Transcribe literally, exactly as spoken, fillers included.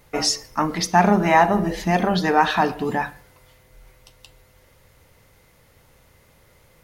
aunque está rodeado de cerros de baja altura.